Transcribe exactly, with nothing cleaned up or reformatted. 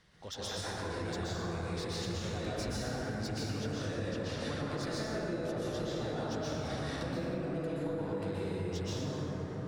Cosas que no las más de la pizza, sí que no se puede descubrir. Bueno, que se hace,